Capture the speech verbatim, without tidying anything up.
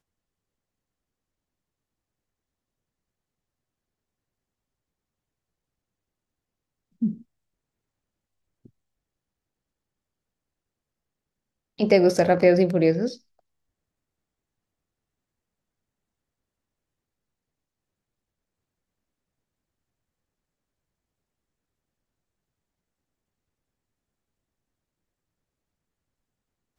¿Y te gusta Rápidos y Furiosos?